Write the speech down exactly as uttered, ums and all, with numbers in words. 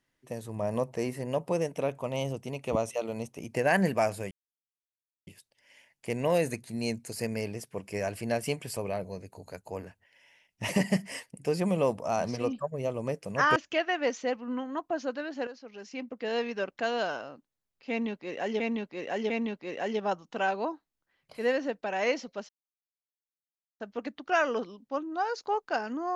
En su mano te dicen: "No puede entrar con eso, tiene que vaciarlo en este", y te dan el vaso ellos, que no es de quinientos mililitros, porque al final siempre sobra algo de Coca-Cola. Entonces yo me lo, ah, me lo Así. tomo y ya lo meto, ¿no? Ah, Pero es que debe ser, no, no pasó, debe ser eso recién, porque debe haber cada genio que, al genio que, al genio que ha llevado trago, que debe ser para eso, pasa, porque tú, claro, los, pues no es coca, no.